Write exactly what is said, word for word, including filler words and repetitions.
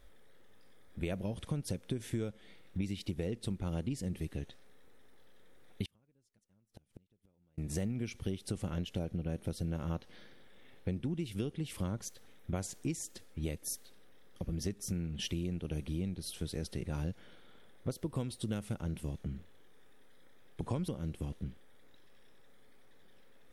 Wer braucht Konzepte für, wie sich die Welt zum Paradies entwickelt? Ich frage das ganz ernsthaft, nicht etwa um ein Zen-Gespräch zu veranstalten oder etwas in der Art. Wenn du dich wirklich fragst, was ist jetzt? Ob im Sitzen, stehend oder gehend, ist fürs Erste egal. Was bekommst du da für Antworten? Bekommst du Antworten?